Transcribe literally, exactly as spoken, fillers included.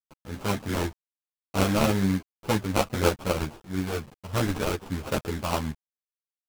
Exactly. Uh, now, something happened outside. We had one hundred galaxies second bomb